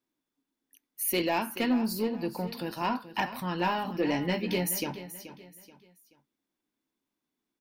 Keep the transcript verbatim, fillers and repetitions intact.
C'est là qu'Alonso de Contreras apprend l'art de la navigation.